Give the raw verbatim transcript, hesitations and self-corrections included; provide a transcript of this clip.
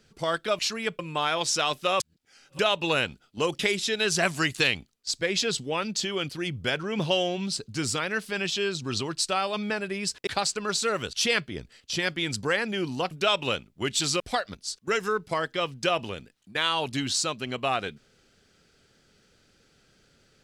Park Uptree a mile south of Dublin. Location is everything. Spacious one, two, and three bedroom homes, designer finishes, resort-style amenities, customer service. Champion. Champion's brand new Luck Dublin, which is apartments. River Park of Dublin. Now do something about it.